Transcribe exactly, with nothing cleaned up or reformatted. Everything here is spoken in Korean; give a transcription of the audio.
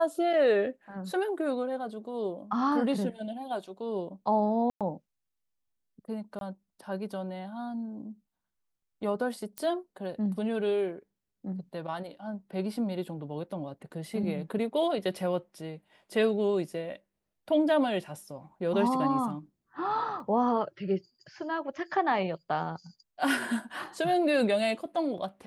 사실 응. 수면 교육을 해가지고 아, 그래. 분리수면을 해가지고 어, 그러니까 자기 전에 한 여덟 시쯤 그래 응, 분유를 응, 그때 많이 한 백이십 밀리리터 정도 먹였던 것 같아 그 시기에. 응. 그리고 이제 재웠지. 재우고 이제 통잠을 잤어. 여덟 시간 아, 이상. 와, 되게 순하고 착한 아이였다. 수면 교육 영향이 컸던 것 같아.